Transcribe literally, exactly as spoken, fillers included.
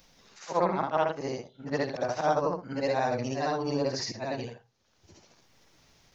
forma parte del trazado de la Avenida Universitaria.